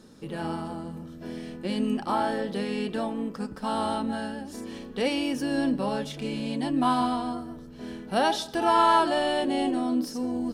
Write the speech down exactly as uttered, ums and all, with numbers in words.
In all de donke kamers, de Sünbolch gehen mach, Herr strahlen in uns Hus.